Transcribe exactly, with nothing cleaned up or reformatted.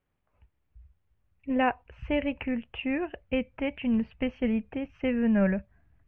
La sériculture était une spécialité cévenole.